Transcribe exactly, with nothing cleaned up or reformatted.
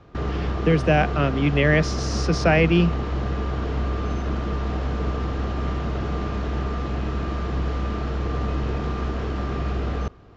There's that um, Unaris Society.